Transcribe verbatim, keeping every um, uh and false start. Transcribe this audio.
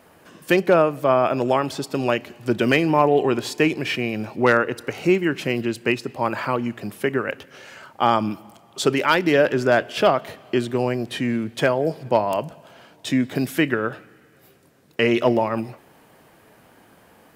Think of uh, an alarm system like the domain model or the state machine, where its behavior changes based upon how you configure it. Um, so the idea is that Chuck is going to tell Bob to configure an alarm